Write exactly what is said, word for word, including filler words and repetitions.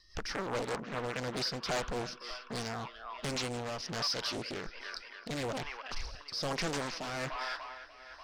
patrol-rated, or we're going to do some type of, you know, engine roughness that you hear. Anyway, so in terms of a fire,